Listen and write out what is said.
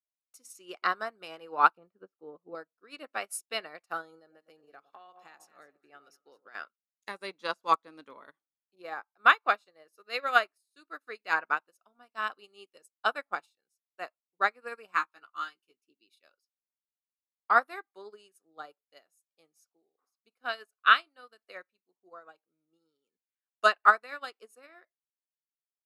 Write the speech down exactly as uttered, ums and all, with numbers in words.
to see Emma and Manny walk into the school, who are greeted by Spinner telling them that they need a hall pass in order to be on the school grounds. As they just walked in the door. Yeah. My question is, so they were like super freaked out about this. Oh my God, we need this. Other questions that regularly happen on kid T V shows. Are there bullies like this in schools? Because I know that there are people who are like mean, but are there like, is there